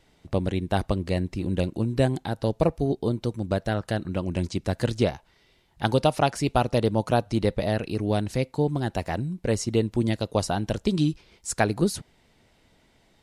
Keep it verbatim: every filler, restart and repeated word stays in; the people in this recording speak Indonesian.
pemerintah pengganti undang-undang atau Perpu untuk membatalkan Undang-Undang Cipta Kerja. Anggota fraksi Partai Demokrat di D P R Irwan Veko mengatakan Presiden punya kekuasaan tertinggi sekaligus